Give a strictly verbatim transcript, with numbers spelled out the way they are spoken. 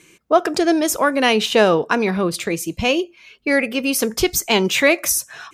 Welcome to the Misorganized Show. I'm your host, Tracy Pay, here to give you some tips and tricks